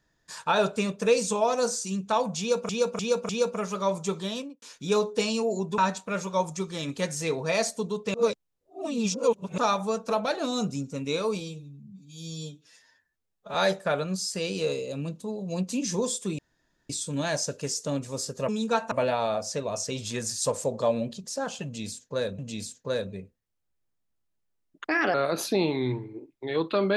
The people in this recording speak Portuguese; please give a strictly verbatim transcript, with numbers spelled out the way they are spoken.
Ah, eu tenho três horas em tal dia para dia para dia para dia para jogar o videogame e eu tenho o tarde para jogar o videogame. Quer dizer, o resto do tempo eu estava trabalhando, entendeu? E, e ai, cara, eu não sei, é, é muito muito injusto isso, não é? Essa questão de você tra me engatar, trabalhar, sei lá, seis dias e só folgar um. O que que você acha disso, Kleber? Disso, Kleber? Cara, assim, eu também.